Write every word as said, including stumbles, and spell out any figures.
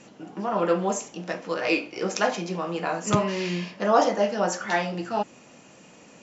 one of the most impactful like it was life changing for me lah so when I watch the entire film I was crying because